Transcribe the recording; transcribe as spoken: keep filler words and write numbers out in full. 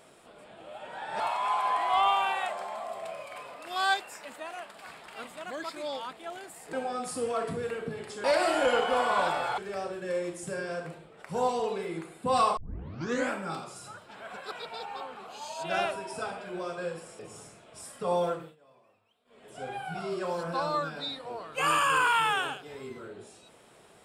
What? Is that a, is that a fucking Oculus? The one saw our Twitter picture. There you go! The other day it said, holy fuck, Rihanna's. That's exactly what it is. It's Star V R. It's a V R helmet. Star V R. Yeah! Gamers.